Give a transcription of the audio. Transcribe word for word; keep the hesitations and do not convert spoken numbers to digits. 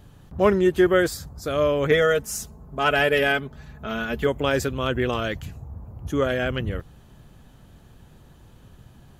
Morning YouTubers. So here it's about eight A M Uh, at your place it might be like two A M and you're